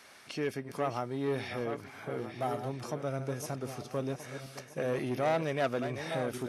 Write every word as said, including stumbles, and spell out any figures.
که فکر می‌کنم همه مردم میخوان برن برسن به فوتبال ایران. یعنی اولین